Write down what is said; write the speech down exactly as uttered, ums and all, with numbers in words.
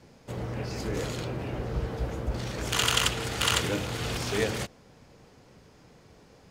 See ya. See ya.